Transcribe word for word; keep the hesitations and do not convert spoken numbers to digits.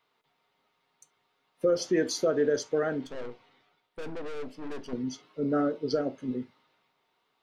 First he had studied Esperanto, then the world's religions, and now it was alchemy.